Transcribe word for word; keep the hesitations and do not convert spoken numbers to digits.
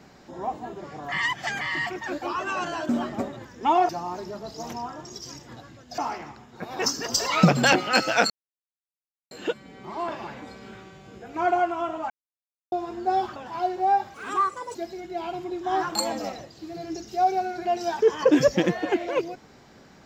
ஆட முடியுமா? இதுல ரெண்டு தேவையான